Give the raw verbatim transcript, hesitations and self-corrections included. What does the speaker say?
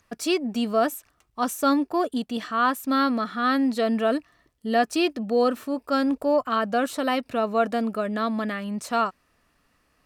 लचित दिवस असमको इतिहासमा महान जनरल लचित बोर्फुकनको आदर्शलाई प्रवर्द्धन गर्न मनाइन्छ।